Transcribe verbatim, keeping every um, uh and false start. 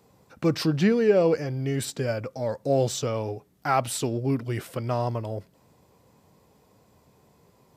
But Trujillo and Newstead are also absolutely phenomenal.